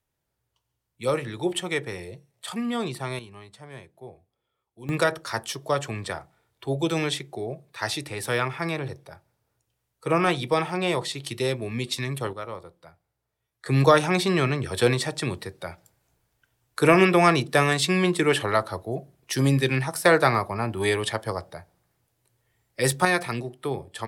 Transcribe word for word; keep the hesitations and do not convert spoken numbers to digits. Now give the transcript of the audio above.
열일곱 척의 배에 천 명 이상의 인원이 참여했고 온갖 가축과 종자, 도구 등을 싣고 다시 대서양 항해를 했다. 그러나 이번 항해 역시 기대에 못 미치는 결과를 얻었다. 금과 향신료는 여전히 찾지 못했다. 그러는 동안 이 땅은 식민지로 전락하고 주민들은 학살당하거나 노예로 잡혀갔다. 에스파냐 당국도